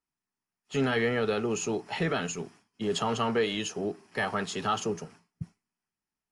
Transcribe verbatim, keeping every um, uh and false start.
近来原有的路树、黑板树也常常被移除，改换其他树种。